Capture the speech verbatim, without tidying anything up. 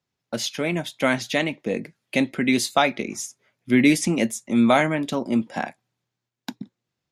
A strain of transgenic pig can produce phytase, reducing its environmental impact.